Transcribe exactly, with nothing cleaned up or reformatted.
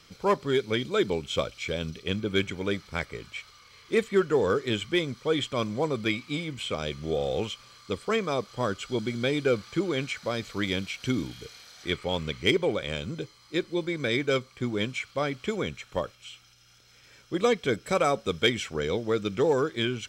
appropriately labeled such and individually packaged. If your door is being placed on one of the eave side walls, the frame-out parts will be made of two inch by three inch tube. If on the gable end, it will be made of two inch by two inch parts. We'd like to cut out the base rail where the door is